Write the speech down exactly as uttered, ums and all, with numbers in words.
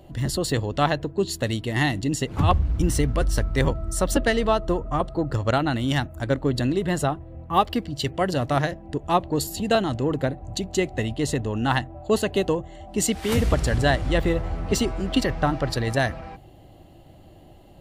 भैंसों से होता है तो कुछ तरीके हैं जिनसे आप इनसे बच सकते हो। सबसे पहली बात तो आपको घबराना नहीं है। अगर कोई जंगली भैंसा आपके पीछे पड़ जाता है तो आपको सीधा ना दौड़कर जिग-जैग तरीके से दौड़ना है। हो सके तो किसी पेड़ पर चढ़ जाए या फिर किसी ऊंची चट्टान पर चले जाए।